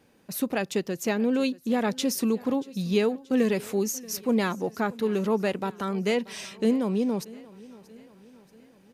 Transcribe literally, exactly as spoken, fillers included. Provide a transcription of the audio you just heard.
asupra cetățeanului, iar acest lucru eu îl refuz, spunea avocatul Robert Batander în o mie nouă sute